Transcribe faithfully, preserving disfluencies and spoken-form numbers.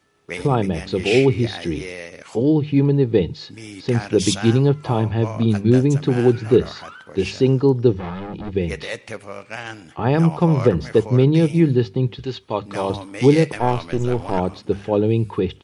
climax of all history. All human events since the beginning of time have been moving towards this, the single divine event. I am convinced that many of you listening to this podcast will have asked in your hearts the following question.